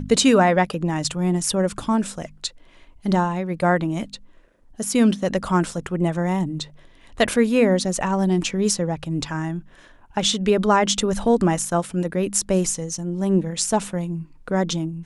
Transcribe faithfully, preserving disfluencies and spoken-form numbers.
The two I recognized were in a sort of conflict, and I, regarding it, assumed that the conflict would never end, that for years, as Alan and Teresa reckoned time, I should be obliged to withhold myself from the great spaces and linger, suffering, grudging,